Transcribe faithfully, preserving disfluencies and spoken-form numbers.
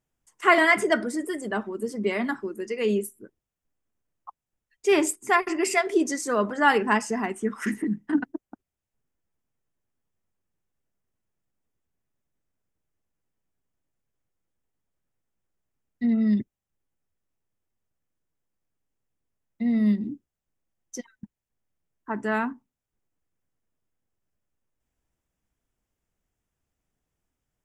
他原来剃的不是自己的胡子，是别人的胡子，这个意思。这也算是个生僻知识，我不知道理发师还剃胡子。嗯嗯，这好的。